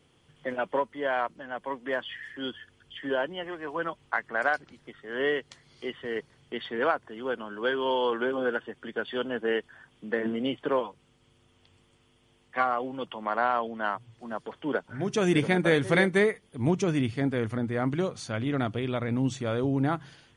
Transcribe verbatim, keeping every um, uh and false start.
en la propia en la propia ciudadanía. Creo que es bueno aclarar y que se dé ese ese debate. Y bueno, luego luego de las explicaciones de del ministro, cada uno tomará una una postura. Muchos dirigentes del Frente, muchos dirigentes del Frente Amplio salieron a pedir la renuncia de una.